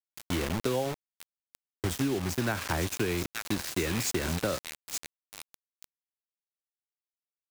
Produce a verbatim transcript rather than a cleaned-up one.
甜的哦。可是我们现在海水是咸咸的。